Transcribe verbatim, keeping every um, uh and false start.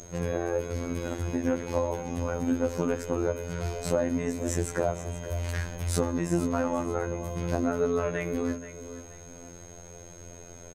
Full exposure, so I miss this class. So this is my one learning, another learning.